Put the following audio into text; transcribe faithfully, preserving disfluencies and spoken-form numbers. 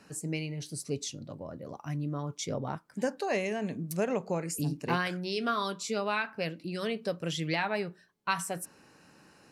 da se meni nešto slično dogodilo, a njima oči ovakve. Da, to je jedan vrlo koristan I, trik. A njima oči ovakve i oni to proživljavaju, a sad